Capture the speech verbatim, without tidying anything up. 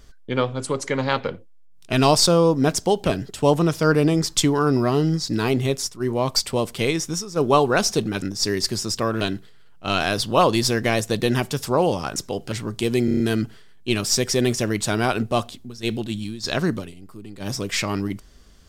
you know, that's what's going to happen. And also Mets bullpen, twelve and a third innings, two earned runs, nine hits, three walks, twelve Ks. This is a well-rested Met in the series because the starter then uh, as well. These are guys that didn't have to throw a lot. This bullpen were giving them, you know, six innings every time out, and Buck was able to use everybody, including guys like Sean Reed.